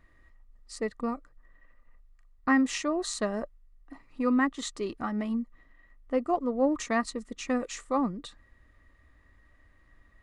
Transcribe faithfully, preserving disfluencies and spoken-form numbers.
said Gluck. "I am sure, sir, your Majesty, I mean, they got the water out of the church front."